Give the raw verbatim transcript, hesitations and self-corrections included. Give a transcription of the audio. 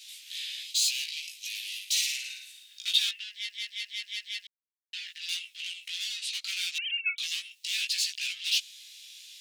Erdoğan bulunduğu Fakara'da kalan diğer cesetlere ulaşmak